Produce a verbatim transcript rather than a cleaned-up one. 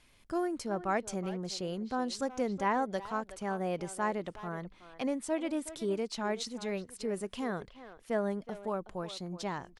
Going to a bartending machine, von Schlichten dialed the cocktail they had decided upon and inserted his key to charge the drinks to his account, filling a four-portion jug.